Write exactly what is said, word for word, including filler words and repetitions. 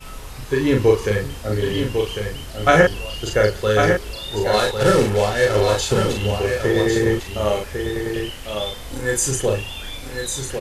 The Ian Book thing. I mean, the Ian Book thing. I, mean, I heard this guy play. I, heard this guy play. I don't know why I watched so much Ian Book. Uh, and it's just like, and it's just like.